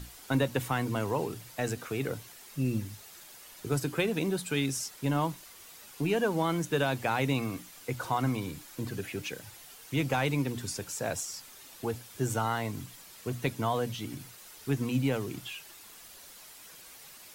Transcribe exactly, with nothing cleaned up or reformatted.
And that defined my role as a creator. Mm. Because the creative industries, you know, we are the ones that are guiding economy into the future. We are guiding them to success with design, with technology, with media reach.